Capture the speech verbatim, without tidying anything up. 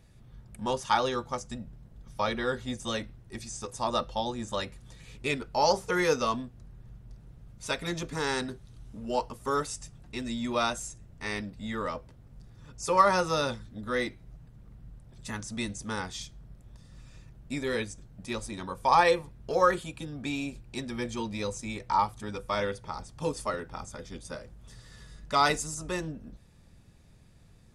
most highly requested fighter. He's like, if you saw that poll, he's like, in all three of them, second in Japan, first in the U S and Europe. Sora has a great chance to be in Smash. Either as D L C number five, or he can be individual D L C after the Fighter's Pass, post-Fighter's Pass, I should say. Guys, this has been